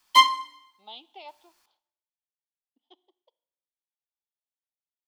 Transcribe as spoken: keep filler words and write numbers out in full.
Mãe teto.